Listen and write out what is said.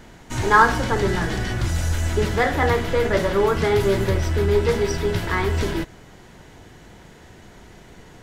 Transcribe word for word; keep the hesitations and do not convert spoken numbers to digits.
and also Tamil Nadu. It is well connected by the roads and railways to major districts and cities.